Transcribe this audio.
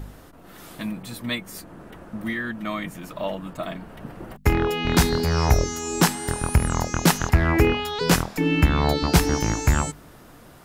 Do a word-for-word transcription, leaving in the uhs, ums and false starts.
and just makes weird noises all the time.